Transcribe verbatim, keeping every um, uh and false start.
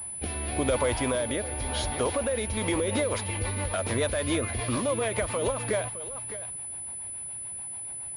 Куда пойти на обед? Что подарить любимой девушке? Ответ один. Новая кафе-лавка